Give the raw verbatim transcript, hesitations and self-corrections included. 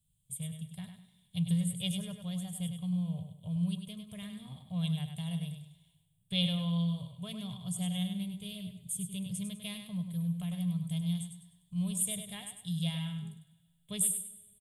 desértica. Entonces eso lo puedes hacer como o muy temprano o en la tarde. Pero bueno, o sea, realmente sí, tengo, sí me quedan como que un par de montañas muy cercas y ya, pues